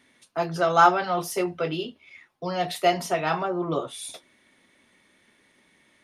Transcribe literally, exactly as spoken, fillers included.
Exhalaven el seu perí una extensa gamma d'olors.